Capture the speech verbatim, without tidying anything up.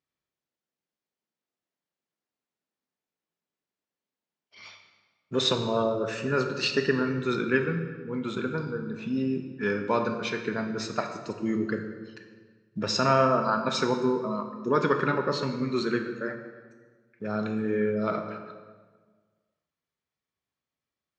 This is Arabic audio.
بص، هما في ناس بتشتكي من ويندوز إليفن ويندوز إليفن لان في آه، بعض المشاكل يعني لسه تحت التطوير وكده. بس انا انا عن نفسي برضو انا دلوقتي بكلمك اصلا من ويندوز إليفن، فاهم يعني. آه،